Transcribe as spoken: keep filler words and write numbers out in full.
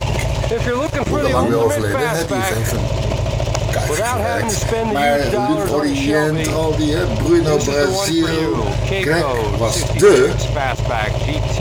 If you're looking for the ultimate fastback, without having to spend the huge dollars on Shelby, al die Bruno Brazil was de